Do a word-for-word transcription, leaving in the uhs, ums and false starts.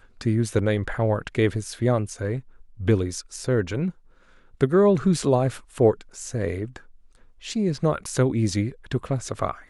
to use the name Howard gave his fiancée, Billy's surgeon, the girl whose life Fort saved. She is not so easy to classify.